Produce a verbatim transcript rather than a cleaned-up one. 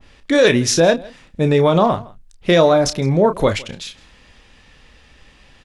Good, he said. Then they went on, Hale asking more questions.